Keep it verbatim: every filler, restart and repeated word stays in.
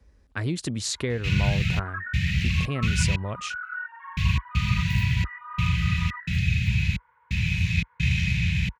I used to be scared of him all the time. He panned me so much.